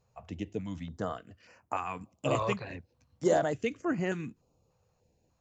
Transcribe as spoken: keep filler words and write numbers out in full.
to get the movie done. Um, and oh, I think, okay. yeah, and I think for him,